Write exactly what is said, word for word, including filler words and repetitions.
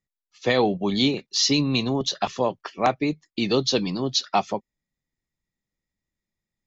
Feu bullir cinc minuts a foc ràpid i dotze minuts a foc lent.